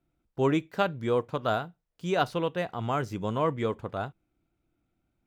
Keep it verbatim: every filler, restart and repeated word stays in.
পৰীক্ষাত ব্যৰ্থতা কি আচলতে আমাৰ জীৱনৰ ব্যৰ্থতা?